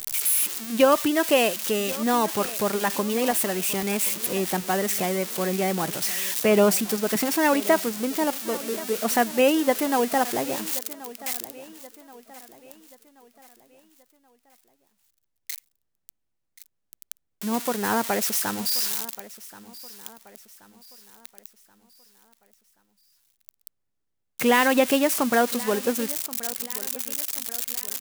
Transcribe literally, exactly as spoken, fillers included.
Yo opino que, que no, por, por la comida y las tradiciones eh, tan padres que hay de, por el Día de Muertos. Pero si tus vacaciones son ahorita, pues vente a la, ve, ve, o sea, ve y date una vuelta a la playa. No por nada, para eso estamos. No por nada, para eso estamos. No por nada, para eso estamos. No por nada, para eso estamos. No por nada, para eso estamos. Claro, ya que hayas comprado tus boletos del